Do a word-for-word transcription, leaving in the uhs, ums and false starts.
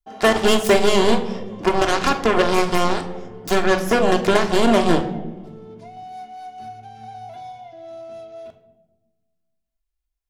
कहीं सही गुमराह तो वह है जो घर से निकला ही नहीं।